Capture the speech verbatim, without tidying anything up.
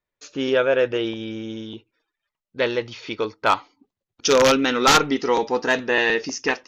Potresti avere dei, delle difficoltà. Cioè, o almeno l'arbitro potrebbe fischiarti